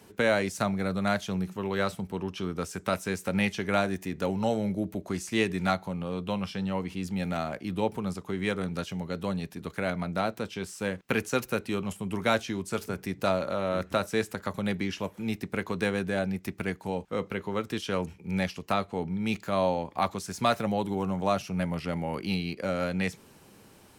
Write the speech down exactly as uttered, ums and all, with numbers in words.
p-a i sam gradonačelnik vrlo jasno poručili da se ta cesta neće graditi, da u novom gupu koji slijedi nakon donošenja ovih izmjena i dopuna, za koji vjerujem da ćemo ga donijeti do kraja mandata, će se precrtati, odnosno drugačije ucrtati ta, ta cesta kako ne bi išla niti preko de ve de-a, niti preko, preko vrtića, jer nešto tako mi kao, ako se smatramo odgovornom vlašću, ne možemo i ne smijemo